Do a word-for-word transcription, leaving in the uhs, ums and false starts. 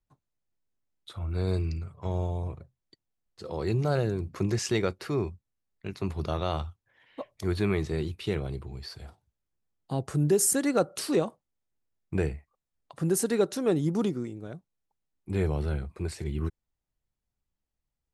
저는 어, 어 옛날에는 분데스리가 이를 좀 보다가 요즘은 이제 이피엘 많이 보고 있어요. 아, 분데스리가 이요? 네. 분데스리가 이면 이 부 리그인가요? 네, 맞아요. 분데스리가 이 부.